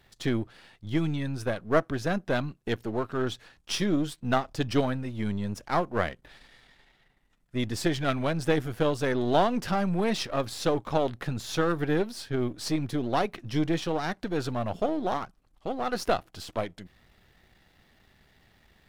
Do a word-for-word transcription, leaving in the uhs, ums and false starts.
to unions that represent them if the workers choose not to join the unions outright. The decision on Wednesday fulfills a longtime wish of so-called conservatives who seem to like judicial activism on a whole lot, whole lot of stuff, despite